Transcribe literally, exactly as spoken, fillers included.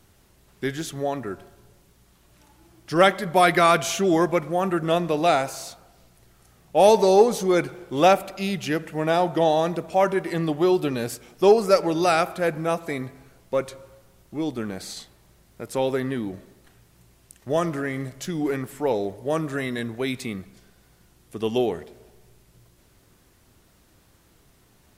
They just wandered. Directed by God, sure, but wandered nonetheless. All those who had left Egypt were now gone, departed in the wilderness. Those that were left had nothing but wilderness. That's all they knew. Wandering to and fro, wandering and waiting for the Lord.